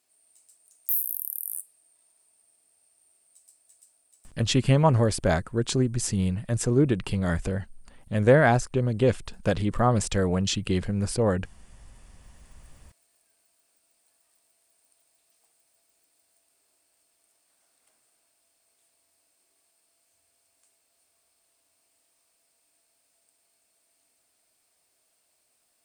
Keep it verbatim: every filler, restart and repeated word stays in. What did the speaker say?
And she came on horseback, richly beseen, and saluted King Arthur, and there asked him a gift that he promised her when she gave him the sword.